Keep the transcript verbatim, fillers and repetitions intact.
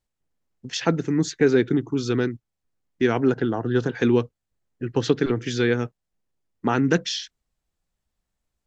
مفيش حد في النص كده زي توني كروز زمان يلعب لك العرضيات الحلوه، الباصات اللي مفيش زيها. ما عندكش.